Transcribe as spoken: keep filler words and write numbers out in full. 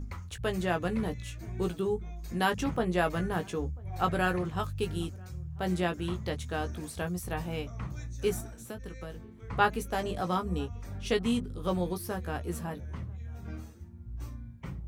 पंजाबन नच उर्दू नाचो पंजाबन नाचो अबरारुल हक के गीत पंजाबी टच का दूसरा मिसरा है। इस सत्र पर पाकिस्तानी अवाम ने शदीद गम-ओ-गुस्सा का इजहार